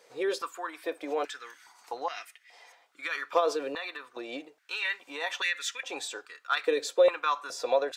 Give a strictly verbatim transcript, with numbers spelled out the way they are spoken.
Here's the forty fifty-one to the, the left. You got your positive and negative lead, and you actually have a switching circuit. I could explain about this some other